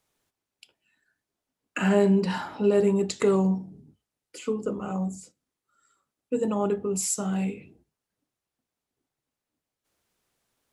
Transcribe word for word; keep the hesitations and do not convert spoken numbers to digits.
And letting it go through the mouth with an audible sigh.